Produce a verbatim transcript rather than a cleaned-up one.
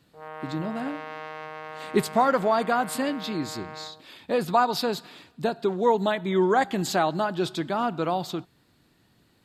Did you know that? It's part of why God sent Jesus. As the Bible says, that the world might be reconciled, not just to God, but also